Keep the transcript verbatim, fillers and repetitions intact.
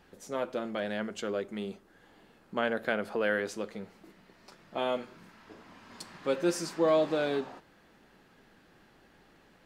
It's not done by an amateur like me. Mine are kind of hilarious looking. Um, but this is where all the